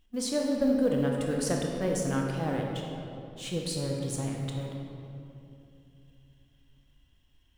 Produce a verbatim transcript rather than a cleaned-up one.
Monsieur has been good enough to accept a place in our carriage, she observed as I entered.